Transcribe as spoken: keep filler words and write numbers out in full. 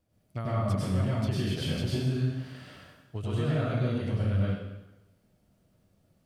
那怎么样借钱？其实我昨天还跟一个朋友在